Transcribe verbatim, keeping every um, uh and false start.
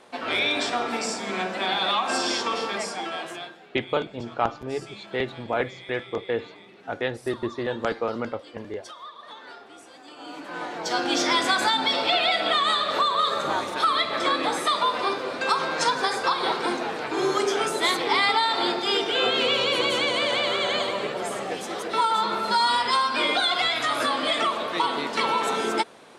People in Kashmir staged widespread protests against the decision by Government of India.